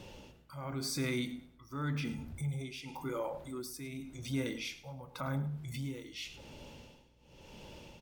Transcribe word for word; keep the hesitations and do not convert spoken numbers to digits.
How to say virgin in Haitian Creole? You will say vierge. One more time, vierge.